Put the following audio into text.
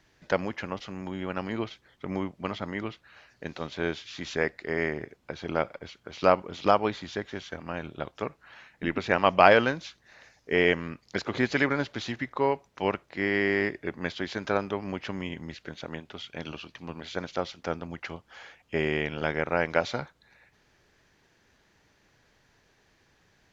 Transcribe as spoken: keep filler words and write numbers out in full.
está mucho, ¿no? Son muy buenos amigos, son muy buenos amigos. Entonces, Zizek, eh, es el, es- Slav- Slavoj Zizek se llama el autor. El libro se llama Violence. Em, escogí este libro en específico porque eh, me estoy centrando mucho, mi- mis pensamientos en los últimos meses han estado centrando mucho eh, en la guerra en Gaza.